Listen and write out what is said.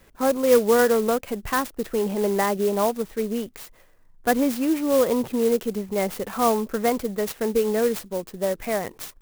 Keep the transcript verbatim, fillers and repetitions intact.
Hardly a word or look had passed between him and Maggie in all the three weeks, but his usual incommunicativeness at home prevented this from being noticeable to their parents.